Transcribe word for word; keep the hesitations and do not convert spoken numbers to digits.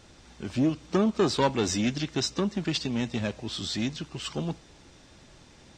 viu tantas obras hídricas, tanto investimento em recursos hídricos, como